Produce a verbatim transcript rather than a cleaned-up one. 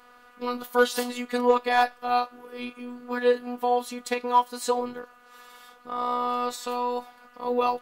One of the first things you can look at uh, when it involves you taking off the cylinder. Uh, so, oh well.